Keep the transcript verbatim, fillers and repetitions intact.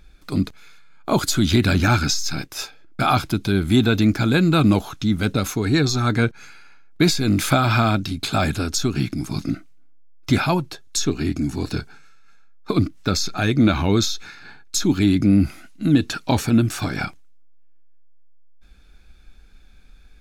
und auch zu jeder Jahreszeit, beachtete weder den Kalender noch die Wettervorhersage, bis in Farha die Kleider zu Regen wurden, die Haut zu Regen wurde und das eigene Haus zu Regen mit offenem Feuer.